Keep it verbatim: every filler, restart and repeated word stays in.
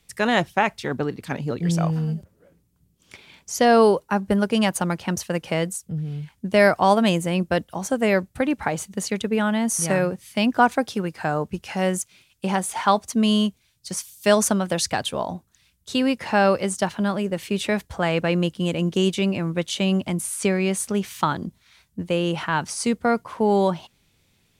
it's going to affect your ability to kind of heal yourself. Mm-hmm. So I've been looking at summer camps for the kids. Mm-hmm. They're all amazing, but also they're pretty pricey this year, to be honest. Yeah. So thank God for KiwiCo, because it has helped me just fill some of their schedule. KiwiCo is definitely the future of play by making it engaging, enriching, and seriously fun. They have super cool